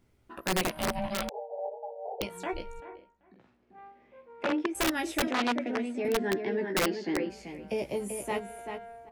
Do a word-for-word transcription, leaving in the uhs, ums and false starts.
We're going to get started. Thank you so much for joining for the series on immigration. It is such